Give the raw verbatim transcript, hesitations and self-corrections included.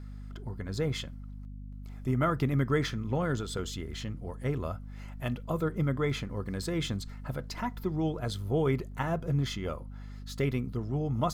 organization. The American Immigration Lawyers Association, or A L A, and other immigration organizations have attacked the rule as void ab initio, stating the rule must